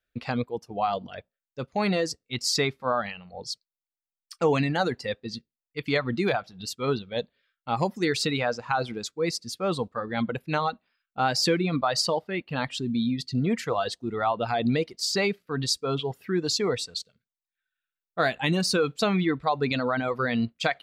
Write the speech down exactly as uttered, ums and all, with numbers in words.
chemical to wildlife. The point is, it's safe for our animals. Oh, and another tip is if you ever do have to dispose of it, uh, hopefully your city has a hazardous waste disposal program, but if not, uh, sodium bisulfate can actually be used to neutralize glutaraldehyde and make it safe for disposal through the sewer system. All right, I know so some of you are probably going to run over and check